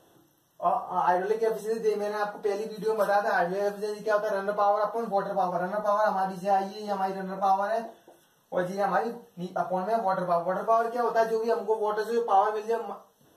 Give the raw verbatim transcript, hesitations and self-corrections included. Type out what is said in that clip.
और hydraulic efficiency दे मैंने आपको पहली वीडियो में बताया था। हाइड्रोलिक एफिशिएंसी क्या होता है, रनर पावर अपन वाटर पावर। रनर पावर हमारी से आई है, ये हमारी रनर पावर है और ये हमारी अपॉन में वाटर पावर। वाटर पावर क्या होता है, जो भी हमको वाटर से पावर मिल जाए